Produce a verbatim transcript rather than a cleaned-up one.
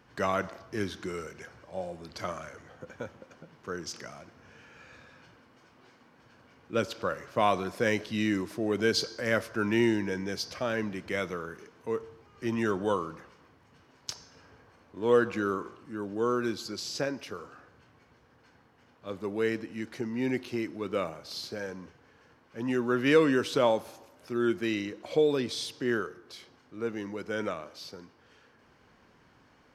God is good all the time. Praise God. Let's pray. Father, thank you for this afternoon and this time together in your word. Lord, your, your word is the center of the way that you communicate with us, and, and you reveal yourself through the Holy Spirit living within us. And